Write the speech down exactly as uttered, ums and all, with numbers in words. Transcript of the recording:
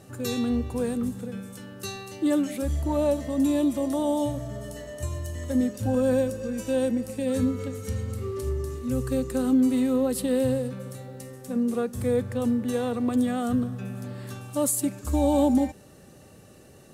Que me encuentre ni el recuerdo ni el dolor de mi pueblo y de mi gente. Lo que cambió ayer tendrá que cambiar mañana, así como